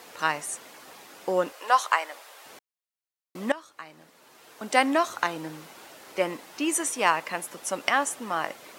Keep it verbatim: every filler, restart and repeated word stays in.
Preis. Und noch einem. Noch einem. Und dann noch einem. Denn dieses Jahr kannst du zum ersten Mal